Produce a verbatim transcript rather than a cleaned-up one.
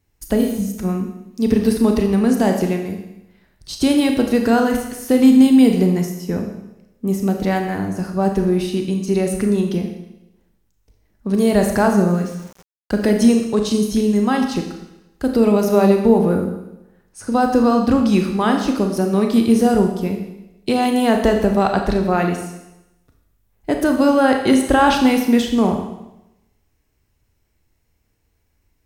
строительством, не предусмотренным издателями. Чтение подвигалось с солидной медленностью, несмотря на захватывающий интерес книги. В ней рассказывалось, как один очень сильный мальчик, которого звали Бовою, схватывал других мальчиков за ноги и за руки, и они от этого отрывались. Это было и страшно, и смешно.